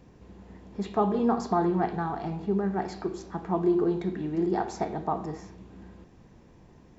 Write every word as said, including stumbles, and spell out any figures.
he's probably not smiling right now and human rights groups are probably going to be really upset about this